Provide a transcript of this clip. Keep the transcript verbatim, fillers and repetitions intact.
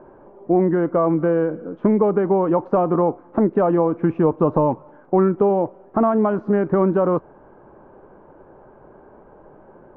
온 교회 가운데 증거되고 역사하도록 함께하여 주시옵소서. 오늘도 하나님 말씀의 대언자로